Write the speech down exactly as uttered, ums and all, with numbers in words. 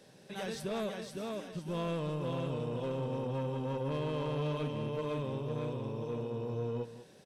یجدا وای